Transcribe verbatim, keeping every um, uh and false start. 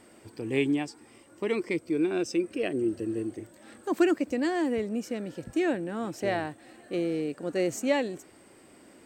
Mostoleñas. ¿Fueron gestionadas en qué año, Intendente? No, fueron gestionadas desde el inicio de mi gestión, ¿no? O sea, eh, como te decía, el